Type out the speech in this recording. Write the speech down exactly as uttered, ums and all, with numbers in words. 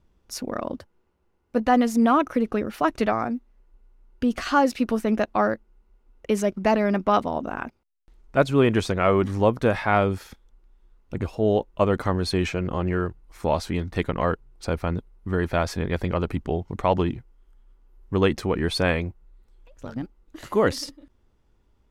world, but then is not critically reflected on because people think that art is like better and above all that. That's really interesting. I would love to have like a whole other conversation on your philosophy and take on art, because I find it very fascinating. I think other people would probably relate to what you're saying. Thanks, Logan. Of course.